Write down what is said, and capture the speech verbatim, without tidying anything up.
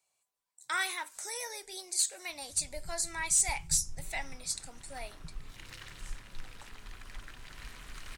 I have clearly been discriminated because of my sex, the feminist complained.